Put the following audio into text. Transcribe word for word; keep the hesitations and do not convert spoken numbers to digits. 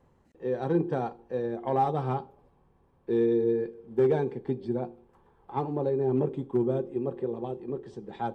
arrinta colaadaha deegaanka ka jira waxaan u maleynayaa markii koobaad iyo markii labaad iyo markii saddexaad